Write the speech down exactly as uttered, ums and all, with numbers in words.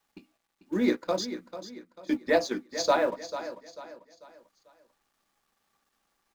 reaccustomed to desert silence.